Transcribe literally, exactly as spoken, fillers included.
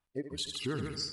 It was curious.